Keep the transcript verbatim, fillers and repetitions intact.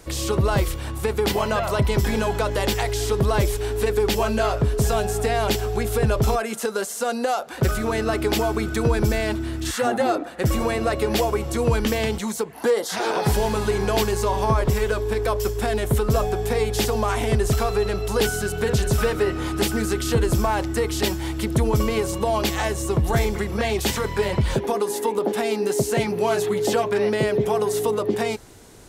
Extra life, vivid one up like Gambino got that extra life. Vivid one up, sun's down, we finna party till the sun up. If you ain't liking what we doing, man, shut up. If you ain't liking what we doing, man, you's a bitch. I'm formerly known as a hard hitter. Pick up the pen and fill up the page till my hand is covered in bliss. This bitch is vivid, this music shit is my addiction. Keep doing me as long as the rain remains dripping. Puddles full of pain, the same ones we jumping, man. Puddles full of pain.